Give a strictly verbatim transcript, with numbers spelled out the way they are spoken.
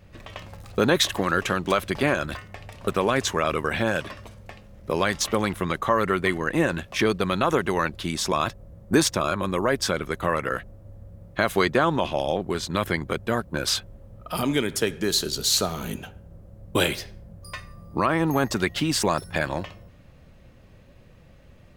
The next corner turned left again, but the lights were out overhead. The light spilling from the corridor they were in showed them another door and key slot, this time on the right side of the corridor. Halfway down the hall was nothing but darkness. I'm gonna take this as a sign. Wait. Ryan went to the key slot panel